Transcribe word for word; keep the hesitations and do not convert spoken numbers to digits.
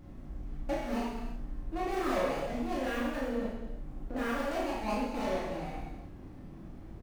ไม่ได้แต่แค่น้ำมันน้ำมันไม่ได้แข็งใจ